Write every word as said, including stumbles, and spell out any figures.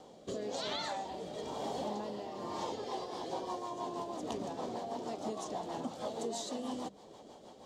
Thursday, on Monday. It's pretty bad. My kids don't know. Does she...